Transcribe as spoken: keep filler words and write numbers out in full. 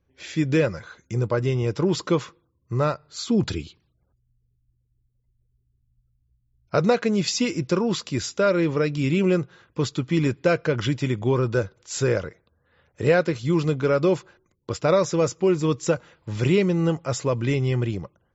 в Фиденах и нападение этрусков на Сутрий. Однако не все этруски, старые враги римлян, поступили так, как жители города Церы. Ряд их южных городов постарался воспользоваться временным ослаблением Рима.